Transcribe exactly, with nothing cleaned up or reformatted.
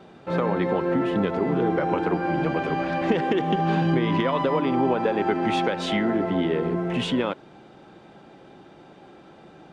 Ça, on les compte plus s'il y en a trop. Là. Ben, pas trop, il n'y en a pas trop. Mais j'ai hâte d'avoir les nouveaux modèles un peu plus spacieux, puis euh, plus silencieux.